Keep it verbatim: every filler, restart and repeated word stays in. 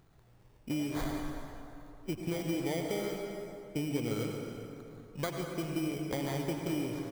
It's maybe water in general, but it could be an entity